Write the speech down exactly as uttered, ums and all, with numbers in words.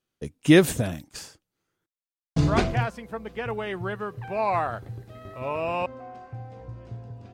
Give thanks. Broadcasting from the Getaway River Bar. Oh.